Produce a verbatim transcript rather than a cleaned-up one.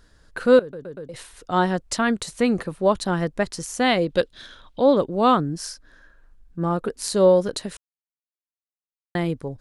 could if I had time to think of what I had better say, but all at once Margaret saw that her friend was unable.